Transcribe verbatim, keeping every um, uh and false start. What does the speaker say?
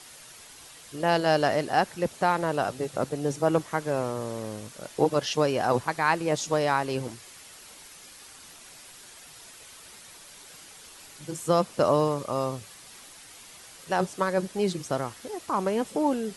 لا لا لا، الاكل بتاعنا لا بيبقى بالنسبه لهم حاجه اوفر شويه او حاجه عاليه شويه عليهم. بالظبط اه اه. لا بس ما عجبتنيش بصراحه، هي طعميه فول.